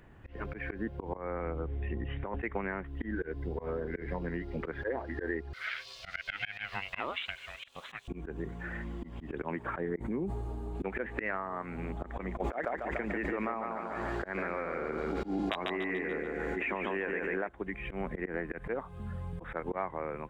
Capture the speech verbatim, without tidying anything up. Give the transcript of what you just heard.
C'est un peu choisi pour euh, si tant est qu'on ait un style pour euh, le genre de musique qu'on préfère. Ils avaient ils avaient, ils avaient envie de travailler avec nous. Donc là c'était un, un premier contact. Comme disait Thomas, on a quand même euh, beaucoup parlé, euh, échangé avec la production et les réalisateurs pour savoir euh, donc,